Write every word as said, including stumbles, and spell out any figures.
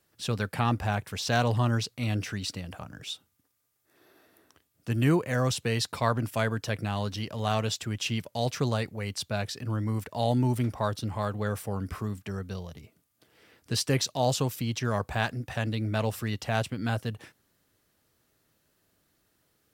so they're compact for saddle hunters and tree stand hunters. The new aerospace carbon fiber technology allowed us to achieve ultralight weight specs and removed all moving parts and hardware for improved durability. The sticks also feature our patent-pending metal-free attachment method,